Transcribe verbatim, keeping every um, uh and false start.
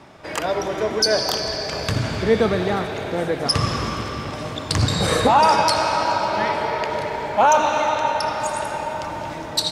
Bravo, mucho pule. Finito per Jan, dove sta? Up! Up!